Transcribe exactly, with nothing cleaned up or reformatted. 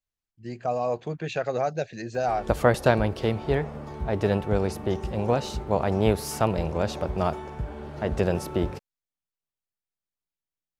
دي كانوا على طول بيشغلوها لنا في الإذاعة. The first time I came here, I didn't really speak English. Well, I knew some English, but not, I didn't speak